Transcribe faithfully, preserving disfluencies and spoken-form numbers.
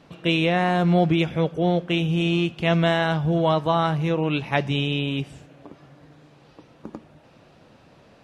القيام بحقوقه كما هو ظاهر الحديث.